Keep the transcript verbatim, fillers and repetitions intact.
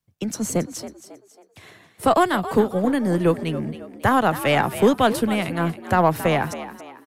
Interessant. For under coronanedlukningen, der var der færre fodboldturneringer, der var færre